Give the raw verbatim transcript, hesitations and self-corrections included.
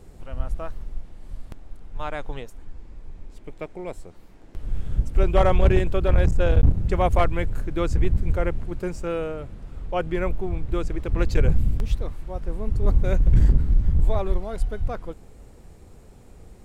Vremea asta? Marea cum este? Spectaculoasă. Splendoarea mării întotdeauna este ceva farmec deosebit în care putem să o admirăm cu deosebită plăcere. Mișto, bate vântul, valuri mari, spectacol.